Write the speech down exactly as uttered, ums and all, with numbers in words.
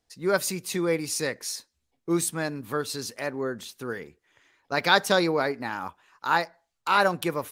U F C two eighty-six, Usman versus Edwards three. Like I tell you right now, I I don't give a